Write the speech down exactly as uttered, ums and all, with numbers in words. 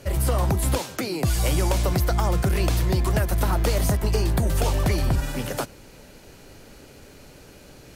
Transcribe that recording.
Saa mut stoppiin. Ei oo lottomista algoritmiin, kun näytät vähän perset, niin ei tuu floppiin. Minkä takia?